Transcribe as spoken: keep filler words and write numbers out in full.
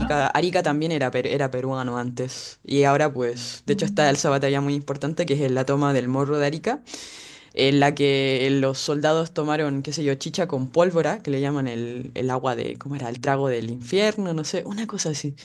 Arica, Arica también era, per- era peruano antes. Y ahora pues, de hecho está esa batalla muy importante que es la toma del Morro de Arica, en la que los soldados tomaron, qué sé yo, chicha con pólvora, que le llaman el, el agua de, ¿cómo era? El trago del infierno, no sé, una cosa así.